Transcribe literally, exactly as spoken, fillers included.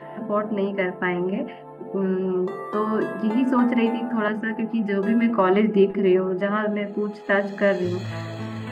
Afford नहीं कर पाएंगे। तो यही सोच रही थी थोड़ा सा, क्योंकि जो भी मैं कॉलेज देख रही हूँ, जहाँ मैं पूछताछ कर रही हूँ,